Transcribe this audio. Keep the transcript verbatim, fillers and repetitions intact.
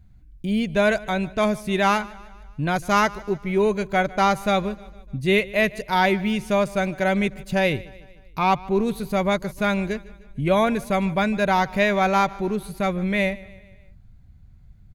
ई दर अन्तःशिरा नशाक उपयोगकर्तासभ जे एचआईवी सँ सङ्क्रमित छै आ पुरुषसभक सङ्ग यौन सम्बन्ध राखयवला पुरुषसभमे।